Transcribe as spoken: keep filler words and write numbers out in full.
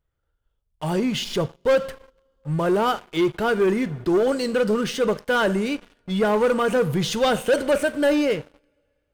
आईशपथ! मला एका वेळी दोन इंद्रधनुष्य बघता आली यावर माझा विश्वासच बसत नाहीये.